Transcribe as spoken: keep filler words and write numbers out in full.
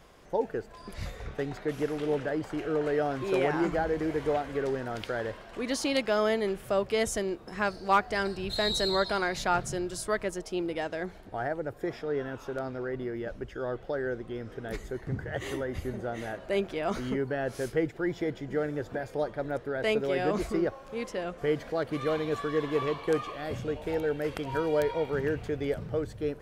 focused, things could get a little dicey early on. So yeah. What do you got to do to go out and get a win on Friday? We just need to go in and focus and have lockdown defense and work on our shots and just work as a team together. Well, I haven't officially announced it on the radio yet, but you're our player of the game tonight, so congratulations on that. Thank you. You bet. Uh, Paige, appreciate you joining us. Best of luck coming up the rest Thank of the you. way. Good to see you. You too. Paige Clucky joining us. We're going to get head coach Ashley Kaler making her way over here to the post-game